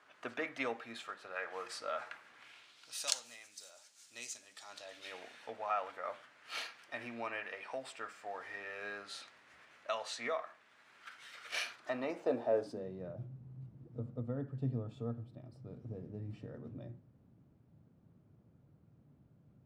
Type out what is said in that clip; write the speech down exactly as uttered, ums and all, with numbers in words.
The big deal piece for today was uh, a fella named uh, Nathan had contacted me a, a while ago, and he wanted a holster for his L C R. And Nathan has a uh, a, a very particular circumstance that, that, that he shared with me.